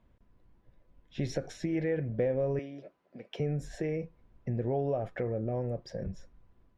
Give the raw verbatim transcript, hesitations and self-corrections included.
She succeeded Beverlee McKinsey in the role after a long absence.